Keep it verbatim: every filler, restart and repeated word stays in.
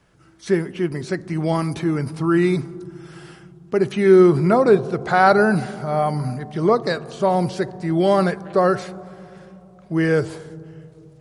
excuse me, sixty-one, two, and three. But if you notice the pattern, um, if you look at Psalm sixty-one, it starts with